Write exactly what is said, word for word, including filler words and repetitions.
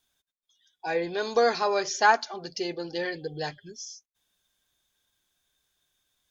I remember how I sat on the table there in the blackness.